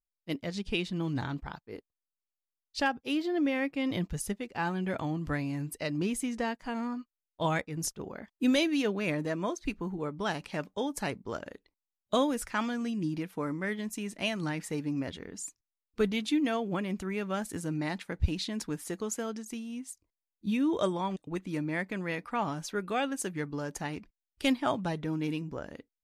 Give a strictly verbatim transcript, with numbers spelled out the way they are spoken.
an educational nonprofit. Shop Asian American and Pacific Islander-owned brands at Macy's dot com or in-store. You may be aware that most people who are Black have O-type blood. O is commonly needed for emergencies and life-saving measures. But did you know one in three of us is a match for patients with sickle cell disease? You, along with the American Red Cross, regardless of your blood type, can help by donating blood.